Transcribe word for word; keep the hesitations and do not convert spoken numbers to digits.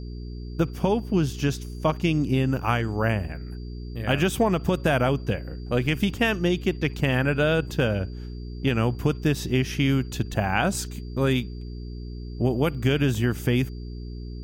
The Pope was just fucking in Iran. Yeah. I just want to put that out there. Like, if he can't make it to Canada to, you know, put this issue to task, like, what, what good is your faith?